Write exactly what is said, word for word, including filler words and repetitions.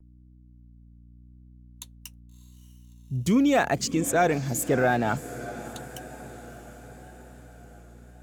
Duniya a cikin tsarin hasken rana.